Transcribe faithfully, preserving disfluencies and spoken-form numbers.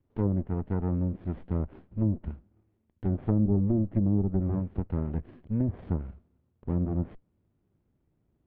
pone che la terra non sia sta muta, pensando all'ultima ora del non totale, né sa quando ne